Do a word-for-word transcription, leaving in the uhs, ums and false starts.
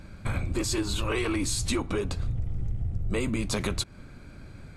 This is really stupid. Maybe take a